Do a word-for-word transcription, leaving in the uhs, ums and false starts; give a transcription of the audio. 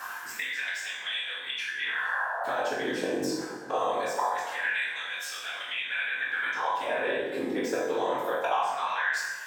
It's the exact same way that we treat contributions um, as far as candidate limits. So that would mean that an individual candidate can accept a loan for a thousand dollars.